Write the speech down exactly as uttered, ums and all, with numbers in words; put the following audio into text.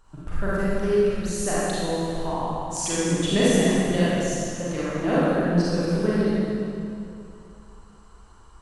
A perfectly perceptible pause, during which Miss Anne noticed that there were no curtains over the window.